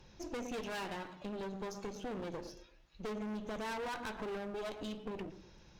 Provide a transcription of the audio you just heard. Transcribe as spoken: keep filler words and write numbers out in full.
Especie rara en los bosques húmedos, desde Nicaragua a Colombia y Perú.